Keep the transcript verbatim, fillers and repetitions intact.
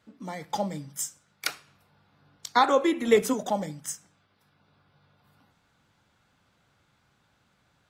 my comment. Adobe delete your comment.